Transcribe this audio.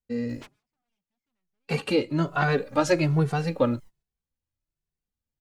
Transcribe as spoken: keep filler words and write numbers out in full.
Eh, es que, no, a ver, pasa que es muy fácil cuando